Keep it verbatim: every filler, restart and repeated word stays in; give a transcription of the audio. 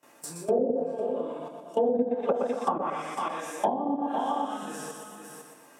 No holding on as long as